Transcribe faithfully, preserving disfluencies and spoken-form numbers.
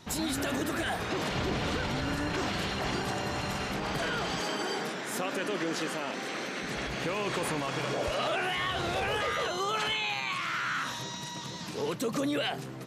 にしたことか。さてと軍師さん、今日こそ負けだ。男には